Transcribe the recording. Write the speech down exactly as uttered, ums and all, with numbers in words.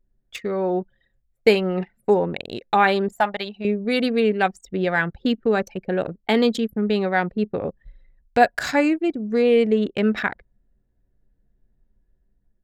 natural thing for me. I'm somebody who really, really loves to be around people. I take a lot of energy from being around people. But COVID really impacted